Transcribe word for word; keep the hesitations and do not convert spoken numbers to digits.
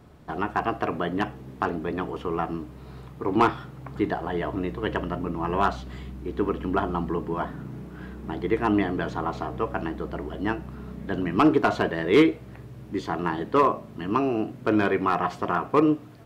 Karena karena terbanyak paling banyak usulan rumah tidak layak huni itu Kecamatan Benua Lewas, itu berjumlah enam puluh buah. Nah, jadi kami ambil salah satu karena itu terbanyak, dan memang kita sadari di sana itu memang penerima rastra pun